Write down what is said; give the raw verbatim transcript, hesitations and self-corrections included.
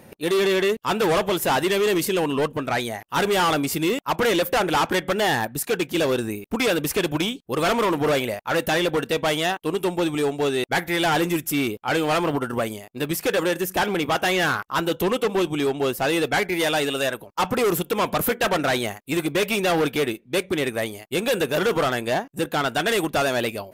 எடு எடு எடு அந்த உரப்பல்ஸ் அதிநவீன மிஷின்ல ஒன்னு லோட் பண்றாங்க. அருமையான மிஷின். அப்படியே லெஃப்ட் ஹேண்ட்ல ஆபரேட் பண்ண பிஸ்கட் கீழே வருது. புடி அந்த பிஸ்கட் புடி. ஒரு விளம்பரம் ஒன்னு போடுவாங்களே, அப்படியே தலையில போட்டு தேய்ப்பாங்க. தொண்ணூத்தி ஒன்பது புள்ளி ஒன்பது பாக்டீரியா அழிஞ்சிருச்சு அப்படின்னு விளம்பரம் போட்டுட்டு இருப்பாங்க. இந்த பிஸ்கட் அப்படியே எடுத்து ஸ்கேன் பண்ணி பார்த்தாங்கன்னா அந்த தொண்ணூத்தி ஒன்பது புள்ளி ஒன்பது சதவீத பாக்டீரியா எல்லாம் இதுல தான் இருக்கும். அப்படி ஒரு சுத்தமா பர்ஃபெக்ட்டா பண்றாங்க. இதுக்கு பேக்கிங் தான் ஒரு கேடு. பேக் பண்ணி எடுக்கிறாங்க. எங்க இந்த கருட புராணங்க இதற்கான தண்டனை கொடுத்தாதான் வேலைக்கு ஆகும்.